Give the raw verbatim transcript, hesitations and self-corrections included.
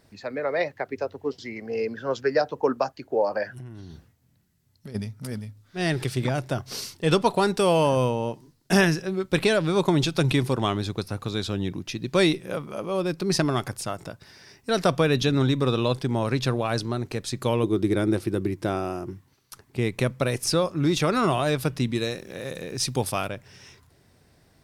Dice, almeno a me è capitato così, mi, mi sono svegliato col batticuore. Mm. Vedi, vedi. Man, che figata. E dopo quanto... Eh, perché avevo cominciato anche a informarmi su questa cosa dei sogni lucidi, poi avevo detto mi sembra una cazzata. In realtà poi leggendo un libro dell'ottimo Richard Wiseman, che è psicologo di grande affidabilità, che, che apprezzo, lui diceva no no è fattibile, eh, si può fare.